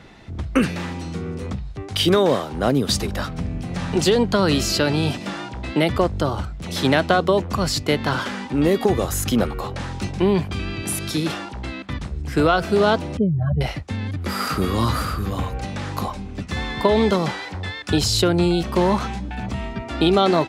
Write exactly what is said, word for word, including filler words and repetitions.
昨日は何をしていた？純と一緒に猫と日向ぼっこしてた。猫が好きなのか？うん、好き。ふわふわってなる。ふわふわか。今度一緒に行こう。今の